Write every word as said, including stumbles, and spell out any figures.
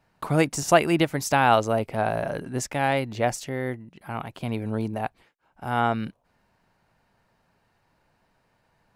correlate to slightly different styles. Like uh, this guy, Jester, I, don't, I can't even read that. Um,